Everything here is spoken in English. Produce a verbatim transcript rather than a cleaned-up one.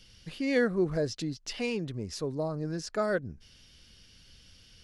Here who has detained me so long in this garden?